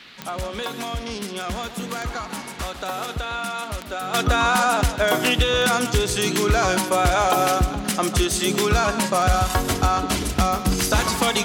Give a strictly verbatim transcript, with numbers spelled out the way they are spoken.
I want make money, I want to buy car. Ota, ota, ota, ota. Every day I'm chasing good life fire. I'm chasing good life fire. Ah, ah. Starting for the